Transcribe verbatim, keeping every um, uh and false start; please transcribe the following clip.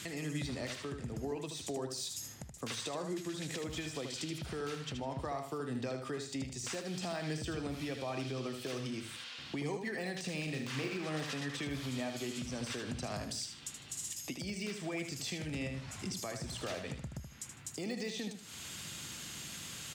and interviews an expert in the world of sports, from star hoopers and coaches like Steve Kerr, Jamal Crawford, and Doug Christie, to seven-time Mister Olympia bodybuilder Phil Heath. We hope you're entertained and maybe learn a thing or two as we navigate these uncertain times. The easiest way to tune in is by subscribing. In addition